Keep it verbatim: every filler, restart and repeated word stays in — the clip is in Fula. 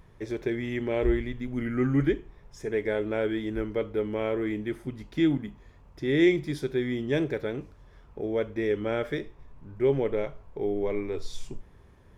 e so tawi maaroye liɗɗi ɓuri lollude Sénégal naaɓe ina mbadda maaroye ndefuji kewɗi teŋti so tawi ñanka tan o wadde maafe domoda o walla sup